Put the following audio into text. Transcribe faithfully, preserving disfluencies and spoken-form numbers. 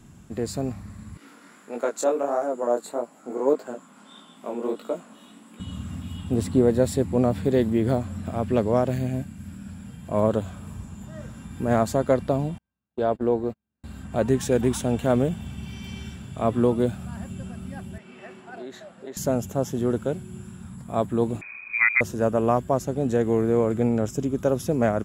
Plantation इनका चल रहा है, बड़ा अच्छा ग्रोथ है अमरूद का, जिसकी वजह से पुनः फिर एक बीघा आप लगवा रहे हैं। और मैं आशा करता हूं कि आप लोग अधिक से अधिक संख्या में आप लोग इस, इस संस्था से जुड़कर आप लोग ज़्यादा से ज़्यादा लाभ पा सकें। जय गुरुदेव ऑर्गेनिक नर्सरी की तरफ से मैं